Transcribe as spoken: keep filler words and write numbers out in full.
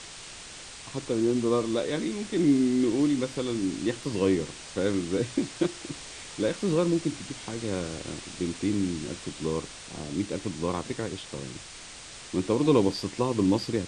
حتى مليون دولار لأ، يعني ممكن نقول مثلًا يخت صغير، فاهم إزاي؟ لأ يخت صغير ممكن تجيب حاجة بميتين ألف دولار، آآ مِيّة ألف دولار على فكرة قشطة يعني، ما أنت برضه لو بصيت لها بالمصري